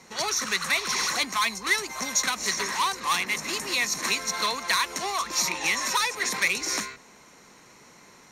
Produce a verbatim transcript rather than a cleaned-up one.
Awesome adventures and find really cool stuff to do online at P B S Kids Go dot org. See you in cyberspace.